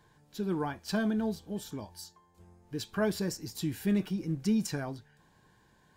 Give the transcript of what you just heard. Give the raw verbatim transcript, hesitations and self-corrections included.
to the right terminals or slots. This process is too finicky and detailed,